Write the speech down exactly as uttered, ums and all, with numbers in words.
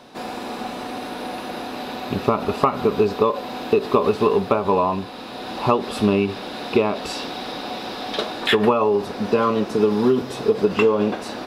In fact, the fact that there's got it's got this little bevel on helps me get the weld down into the root of the joint